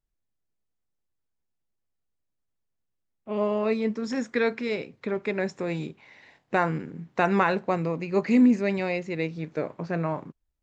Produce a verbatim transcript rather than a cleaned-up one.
Oh, y entonces creo que creo que no estoy tan tan mal cuando digo que mi sueño es ir a Egipto. O sea, no.